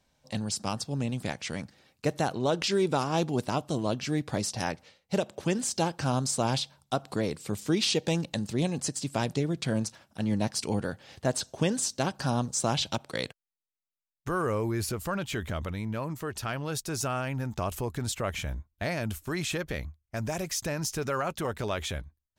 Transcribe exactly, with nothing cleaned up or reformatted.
and responsible manufacturing. Get that luxury vibe without the luxury price tag. Hit up quince.com slash upgrade for free shipping and three sixty-five day returns on your next order. That's quince.com slash upgrade. Burrow is a furniture company known for timeless design and thoughtful construction and free shipping. And that extends to their outdoor collection.